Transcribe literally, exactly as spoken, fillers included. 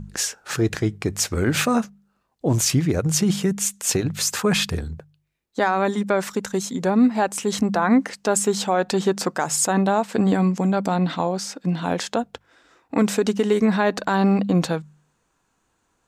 Friederike Zwölfer, und Sie werden sich jetzt selbst vorstellen. Ja, lieber Friedrich Idam, herzlichen Dank, dass ich heute hier zu Gast sein darf in Ihrem wunderbaren Haus in Hallstatt und für die Gelegenheit, ein Interview